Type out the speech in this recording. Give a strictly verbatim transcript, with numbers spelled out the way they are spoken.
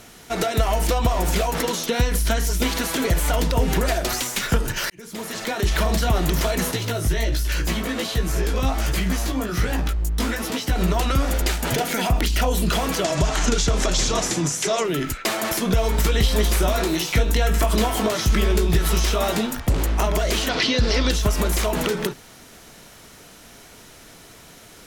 Deine Aufnahme auf lautlos stellst, heißt es nicht, dass du jetzt Sounddope rappst. Das muss ich gar nicht kontern, du findest dich da selbst. Wie bin ich in Silber? Wie bist du in Rap? Du nennst mich dann Nonne? Dafür hab ich tausend Konter, aber alle schon verschossen, sorry. Zu der Hook will ich nicht sagen, ich könnte dir einfach nochmal spielen, um dir zu schaden. Aber ich hab hier ein Image, was mein Soundbild betrifft.